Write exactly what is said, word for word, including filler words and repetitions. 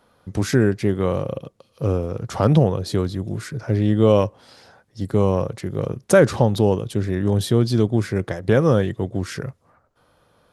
不是这个呃传统的西游记故事，它是一个一个这个再创作的，就是用西游记的故事改编的一个故事。